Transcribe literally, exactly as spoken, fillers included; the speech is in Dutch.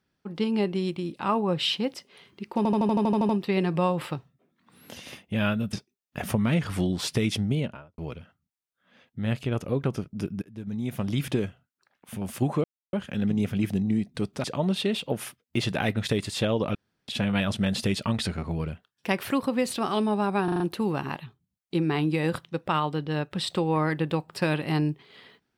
Dingen, die, die oude shit, die komt weer naar boven. Ja, dat is voor mijn gevoel steeds meer aan het worden. Merk je dat ook, dat de, de, de manier van liefde van vroeger en de manier van liefde nu totaal anders is? Of is het eigenlijk nog steeds hetzelfde? Zijn wij als mens steeds angstiger geworden? Kijk, vroeger wisten we allemaal waar we aan toe waren. In mijn jeugd bepaalde de pastoor, de dokter en